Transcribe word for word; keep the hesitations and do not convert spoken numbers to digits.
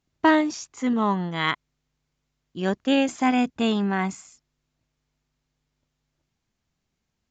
般質問が予定されています。